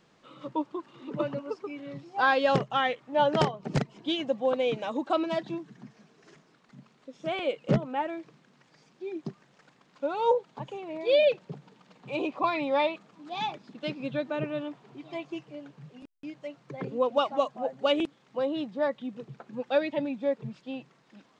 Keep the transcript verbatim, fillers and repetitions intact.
Run the mosquitoes. Alright, yo, alright. No, no. Ski is the boy name. Now, who coming at you? Just say it. It don't matter. Ski. Who? I can't hear you. Ain't he corny, right? Yes. You think you can jerk better than him? You think he can? You think that he what? What? What? What? When he when he jerk, you every time he jerk, you ski.